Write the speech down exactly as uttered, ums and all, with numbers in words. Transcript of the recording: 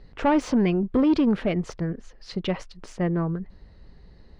"Try something bleeding, for instance," suggested Sir Norman.